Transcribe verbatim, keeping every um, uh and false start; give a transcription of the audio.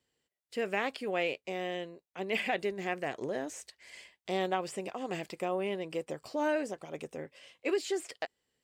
to evacuate, and I knew I didn't have that list. And I was thinking, oh, I'm going to have to go in and get their clothes. I've got to get their, it was just